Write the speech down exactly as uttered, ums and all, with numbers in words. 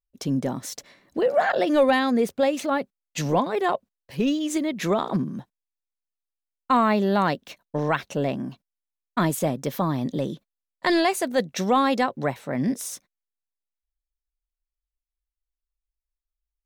collecting dust. We're rattling around this place like dried-up peas in a drum." "I like rattling," I said defiantly, "and less of the dried-up reference."